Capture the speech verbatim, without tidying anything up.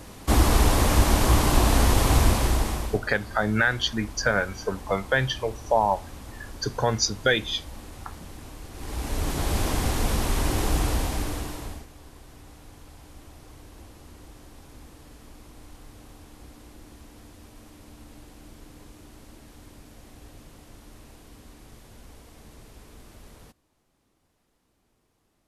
or can financially turn from conventional farming to conservation.